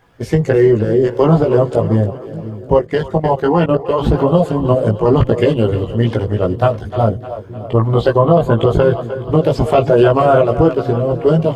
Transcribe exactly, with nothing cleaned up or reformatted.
Es increíble, y en Pueblos de León también, porque es como que, bueno, todos se conocen, ¿no? En pueblos pequeños, de dos mil, tres mil habitantes, claro. Todo el mundo se conoce, entonces no te hace falta llamar a la puerta, sino tú entras